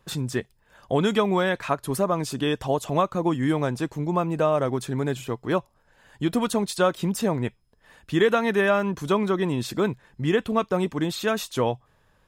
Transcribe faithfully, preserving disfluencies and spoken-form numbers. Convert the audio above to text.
무엇인지, 어느 경우에 각 조사 방식이 더 정확하고 유용한지 궁금합니다 라고 질문해 주셨고요. 유튜브 청취자 김채영님, 비례당에 대한 부정적인 인식은 미래통합당이 뿌린 씨앗이죠.